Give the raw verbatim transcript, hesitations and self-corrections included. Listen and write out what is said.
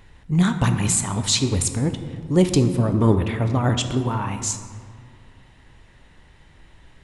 "Not by myself," she whispered, lifting for a moment her large blue eyes.